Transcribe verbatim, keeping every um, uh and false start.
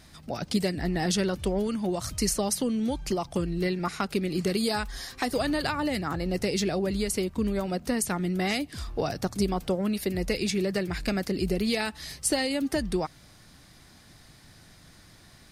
مؤكدا أن أجل الطعون هو اختصاص مطلق للمحاكم الإدارية، حيث أن الإعلان عن النتائج الأولية سيكون يوم التاسع من ماي، وتقديم الطعون في النتائج لدى المحكمة الإدارية سيمتد